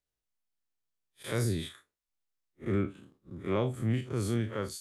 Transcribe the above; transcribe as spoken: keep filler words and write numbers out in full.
Also ich glaube für mich persönlich als